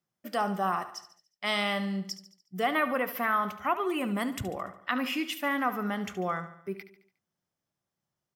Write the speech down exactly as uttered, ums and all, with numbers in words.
have done that. And then I would have found probably a mentor. I'm a huge fan of a mentor because